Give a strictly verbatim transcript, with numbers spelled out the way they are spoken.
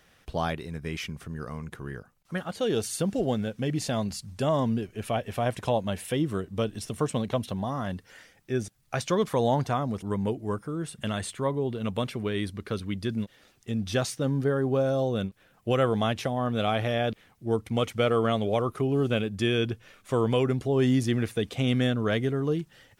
applied innovation from your own career? I mean, I'll tell you a simple one that maybe sounds dumb if I if I have to call it my favorite, but it's the first one that comes to mind, is I struggled for a long time with remote workers, and I struggled in a bunch of ways because we didn't ingest them very well, and whatever my charm that I had worked much better around the water cooler than it did for remote employees, even if they came in regularly.